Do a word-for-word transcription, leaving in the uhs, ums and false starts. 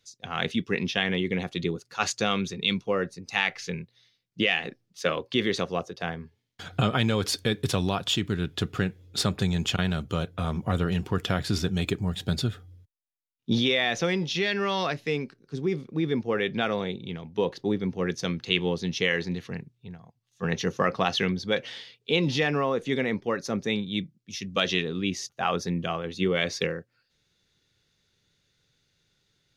Uh, if you print in China, you're going to have to deal with customs and imports and tax. And yeah, so give yourself lots of time. Uh, I know it's it, it's a lot cheaper to, to print something in China, but um, are there import taxes that make it more expensive? Yeah. So in general, I think because we've we've imported not only, you know, books, but we've imported some tables and chairs and different, you know, furniture for our classrooms. But in general, if you're going to import something, you, you should budget at least one thousand dollars U S or